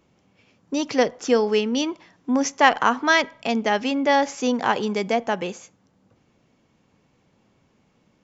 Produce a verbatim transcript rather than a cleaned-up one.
Nicolette Teo Wei Min Mustaq Ahmad and Davinder Singh are in the database